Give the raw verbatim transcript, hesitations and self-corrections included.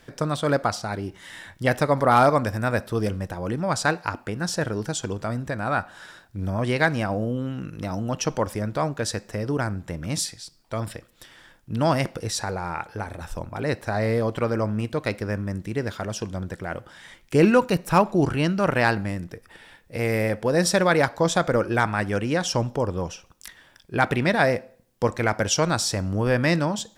Esto no suele pasar y ya está comprobado con decenas de estudios. El metabolismo basal apenas se reduce absolutamente nada. No llega ni a un, ni a un ocho por ciento aunque se esté durante meses. Entonces, no es esa la, la razón, ¿vale? Este es otro de los mitos que hay que desmentir y dejarlo absolutamente claro. ¿Qué es lo que está ocurriendo realmente? Eh, pueden ser varias cosas, pero la mayoría son por dos. La primera es porque la persona se mueve menos